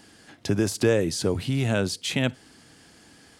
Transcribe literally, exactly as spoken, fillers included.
to this day. So he has championed